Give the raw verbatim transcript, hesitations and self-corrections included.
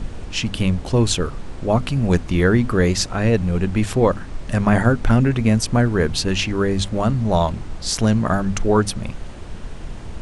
She came closer, walking with the airy grace I had noted before, and my heart pounded against my ribs as she raised one long, slim arm towards me.